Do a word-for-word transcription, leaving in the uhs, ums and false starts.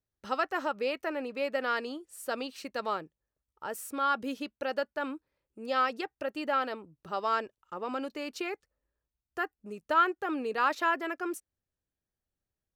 भवतः वेतननिवेदनानि समीक्षितवान्, अस्माभिः प्रदत्तं न्याय्यप्रतिदानं भवान् अवमनुते चेत् तत् नितान्तं निराशाजनकं स्यात्।